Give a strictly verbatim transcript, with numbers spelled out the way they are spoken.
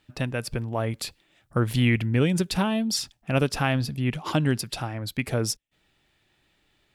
content that's been liked or viewed millions of times, and other times viewed hundreds of times, because